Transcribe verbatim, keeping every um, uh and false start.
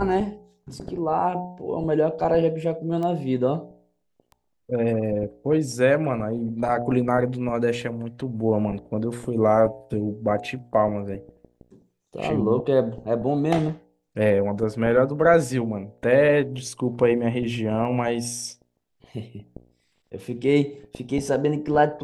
né? Diz que lá, pô, é o melhor acarajé que já comeu na vida, ó. É, pois é, mano. Aí na culinária do Nordeste é muito boa, mano. Quando eu fui lá, eu bati palma, velho. Tá Achei mu- louco, é, é bom mesmo, né? É uma das melhores do Brasil, mano. Até desculpa aí minha região, mas Eu fiquei, fiquei sabendo que lá